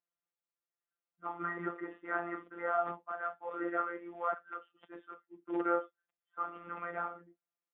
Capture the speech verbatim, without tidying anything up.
Los medios que se han empleado para poder averiguar los sucesos futuros son innumerables.